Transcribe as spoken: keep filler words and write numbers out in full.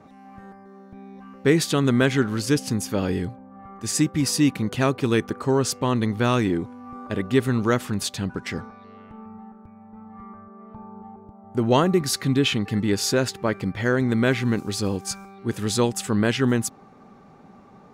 Based on the measured resistance value, the C P C can calculate the corresponding value at a given reference temperature. The winding's condition can be assessed by comparing the measurement results with results from measurements